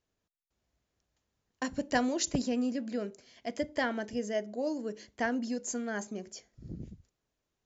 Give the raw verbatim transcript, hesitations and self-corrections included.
а потому что я не люблю это там отрезают головы там бьются насмерть